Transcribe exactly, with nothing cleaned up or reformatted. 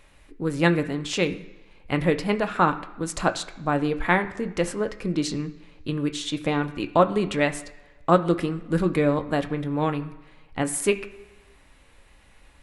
was younger than she, and her tender heart was touched by the apparently desolate condition in which she found the oddly dressed, odd-looking little girl that winter morning, as sick